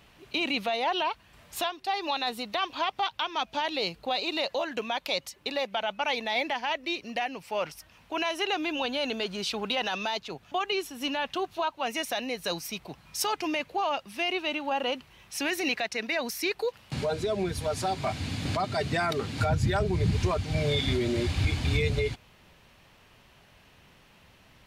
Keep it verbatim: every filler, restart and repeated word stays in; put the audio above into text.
hii River Yala sometime wanazidump hapa ama pale kwa ile old market, ile barabara inaenda hadi Ndanu Falls. Kuna zile mimi mwenyewe nimejishuhudia na macho. Bodies zinatupwa kuanzia saa nne za usiku. So tumekuwa very very worried. Siwezi nikatembea usiku. Kuanzia mwezi wa saba mpaka jana kazi yangu ni kutoa tu mwili wenye yenye